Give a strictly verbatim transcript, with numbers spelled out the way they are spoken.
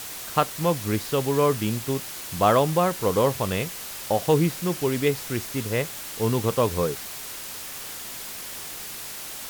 হিংসাত্মক দৃশ্যবোৰৰ দিনটোত বাৰম্বাৰ প্ৰদৰ্শনে অসহিষ্ণু পৰিৱেশ সৃষ্টিতহে অনুঘটক হয়